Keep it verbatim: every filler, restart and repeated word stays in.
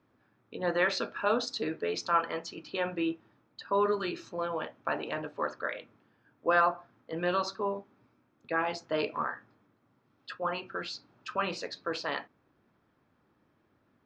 You know, they're supposed to, based on N C T M, be totally fluent by the end of fourth grade. Well, in middle school, guys, they aren't. twenty percent, twenty-six percent.